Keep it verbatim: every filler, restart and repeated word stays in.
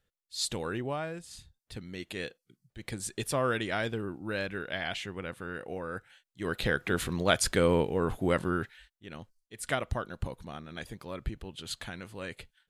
story-wise to make it, because it's already either Red or Ash or whatever, or your character from Let's Go or whoever, you know, it's got a partner Pokemon, and I think a lot of people just kind of like